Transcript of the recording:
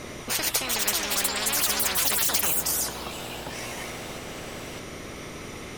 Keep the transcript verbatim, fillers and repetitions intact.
fifteen Division one men's female six teams.